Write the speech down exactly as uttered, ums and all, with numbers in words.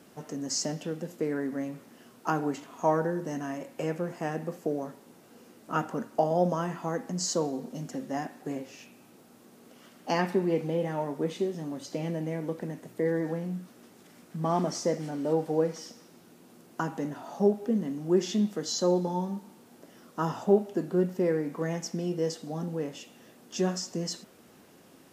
In the center of the fairy ring, I wished harder than I ever had before. I put all my heart and soul into that wish. After we had made our wishes and were standing there looking at the fairy ring, Mama said in a low voice, I've been hoping and wishing for so long. I hope the good fairy grants me this one wish, just this